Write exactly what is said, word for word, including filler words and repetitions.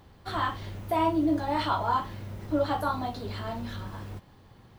ค่ะแจ้งนิดนึงก็ได้ค่ะว่าคุณลูกค้าจองมากี่ท่านคะ